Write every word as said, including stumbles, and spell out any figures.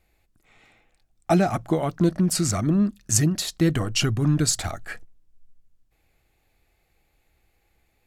Alle Abgeordneten zusammen sind der Deutsche Bundestag.